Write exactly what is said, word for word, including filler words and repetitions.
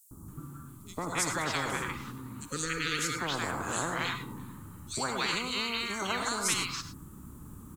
Wait,